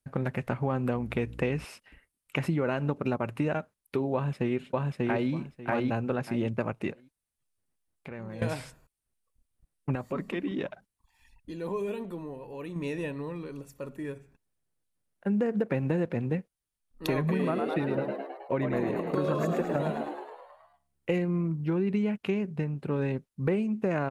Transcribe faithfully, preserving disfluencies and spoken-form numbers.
con la que estás jugando, aunque estés casi llorando por la partida, tú vas a seguir, vas a seguir ahí, ahí mandando la siguiente partida. Créeme, Ya. es una porquería. Y luego duran como hora y media, ¿no? La- Las partidas. De- depende, depende. Si Ah, eres ok. muy malo, sí dura hora y media. ¿Cuánto Pero duras usualmente en están, general? em, yo diría que dentro de veinte a